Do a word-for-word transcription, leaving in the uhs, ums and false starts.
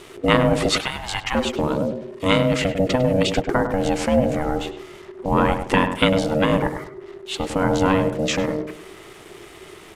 Now, if his claim is a just one, and if you can tell me Mister Parker is a friend of yours, why, that ends the matter, so far as I am concerned.